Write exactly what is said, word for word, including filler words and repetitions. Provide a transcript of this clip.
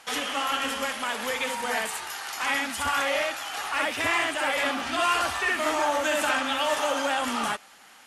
Chiffon is wet, my wig is wet. I am tired. I can't. I am exhausted from all this. I'm overwhelmed.